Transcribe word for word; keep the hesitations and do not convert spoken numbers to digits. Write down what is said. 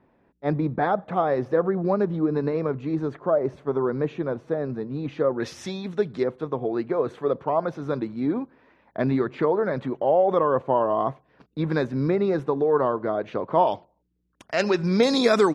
and be baptized, every one of you, in the name of Jesus Christ for the remission of sins, and ye shall receive the gift of the Holy Ghost. For the promise is unto you, and to your children, and to all that are afar off, even as many as the Lord our God shall call. And with many other